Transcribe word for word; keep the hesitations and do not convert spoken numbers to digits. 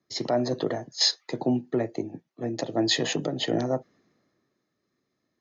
Participants aturats que completin la intervenció subvencionada